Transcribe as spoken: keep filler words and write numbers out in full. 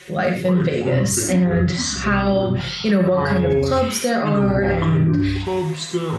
life in Vegas and how, you know, what kind of clubs there are and